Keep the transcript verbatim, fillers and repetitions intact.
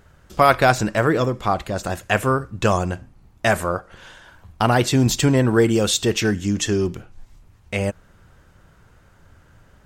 Podcast and every other podcast I've ever done, ever, on iTunes, TuneIn Radio, Stitcher, YouTube, and